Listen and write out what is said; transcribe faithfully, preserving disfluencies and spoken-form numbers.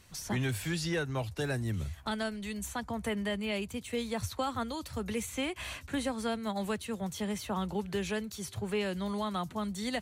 Ça. Une fusillade mortelle à Nîmes. Un homme d'une cinquantaine d'années a été tué hier soir, un autre blessé. Plusieurs hommes en voiture ont tiré sur un groupe de jeunes qui se trouvaient non loin d'un point de deal.